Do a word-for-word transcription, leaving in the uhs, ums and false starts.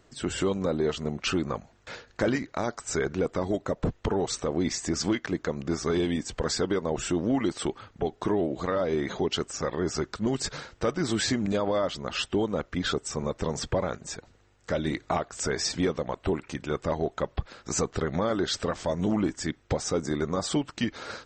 усё належным чынам. Калі акцыя для таго, каб проста выйсці з выклікам ды заявіць пра сябе на ўсю вуліцу, бо кроў грае і хочацца рызыкнуць, тады зусім не важна, што напішацца на транспаранце. Калі акцыя сведама толькі для таго, каб затрымалі, штрафанулі ці пасадзілі на суткі,